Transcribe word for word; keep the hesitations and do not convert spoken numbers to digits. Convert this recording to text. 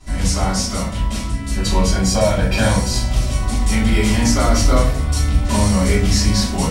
Inside stuff. It's what's inside that counts. N B A inside stuff? Oh no, A B C Sports.